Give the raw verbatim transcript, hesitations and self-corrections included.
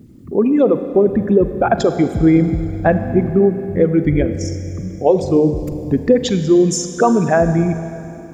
only on a particular patch of your frame and ignore everything else. Also, detection zones come in handy